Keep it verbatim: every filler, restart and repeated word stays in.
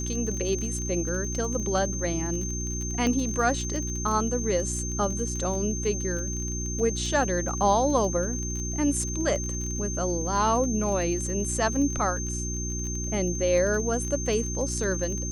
stroking the baby's finger till the blood ran, and he brushed it on the wrists of the stone figure, which shuddered all over and split with a loud noise in seven parts, and there was the faithful servant